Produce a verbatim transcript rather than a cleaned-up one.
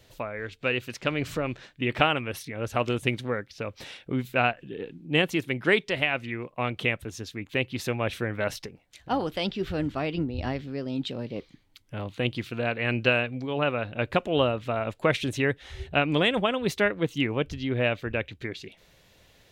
fires, but if it's coming from The Economist, you know, that's how those things work. So we've, uh, Nancy, it's been great to have you on campus this week. Thank you so much for investing. Oh, well, thank you for inviting me. I've really enjoyed it. Well, thank you for that. And uh, we'll have a, a couple of, uh, of questions here. Uh, Milena, why don't we start with you? What did you have for Doctor Piercy?